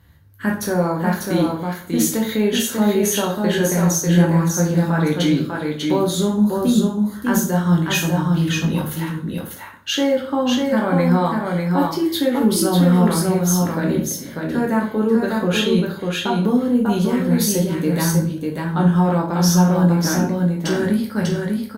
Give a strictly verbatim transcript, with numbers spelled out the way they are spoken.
حتی وقتی, وقتی مثل خشت‌های ساخته شده از نمادهای خارجی با زمختی از دهان شما بیرون می‌افتند. شعرها، ترانه‌ها و تیتر روزنامه‌ها را حفظ کنید تا در غروب خورشید و بار دیگر در سپیده‌دم آنها را بر زبانتان جاری کنید.